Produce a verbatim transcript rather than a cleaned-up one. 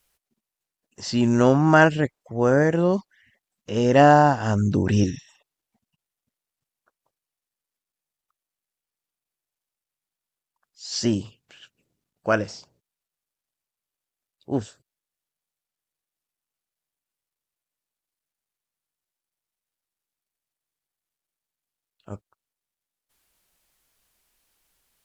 Si no mal recuerdo, era Anduril. Sí. ¿Cuál es? Uf, ok,